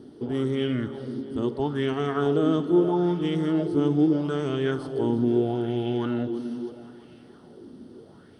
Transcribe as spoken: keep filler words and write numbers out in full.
بهم فطبع على قلوبهم فهم لا يفقهون